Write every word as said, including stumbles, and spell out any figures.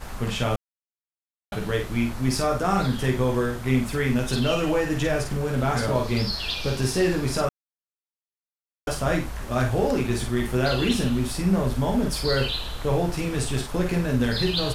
when shots at rate. We we saw Donovan take over game three, and that's another way the Jazz can win a basketball yeah. game. But to say that we saw I, I wholly disagree for that reason. We've seen those moments where the whole team is just clicking and they're hitting those